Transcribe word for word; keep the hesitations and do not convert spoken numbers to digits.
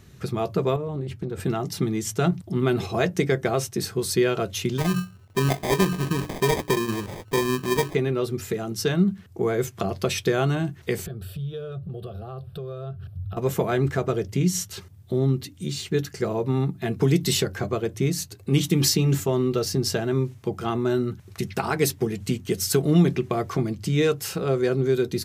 Chris Matterbauer und ich bin der Finanzminister. Und mein heutiger Gast ist José Aracili, den man eigentlich nicht vorstellen muss, denn jeder kennt ihn aus dem Fernsehen, O R F Pratersterne, F M vier, Moderator, aber vor allem Kabarettist. Und ich würde glauben, ein politischer Kabarettist, nicht im Sinn von, dass in seinen Programmen die Tagespolitik jetzt so unmittelbar kommentiert werden würde,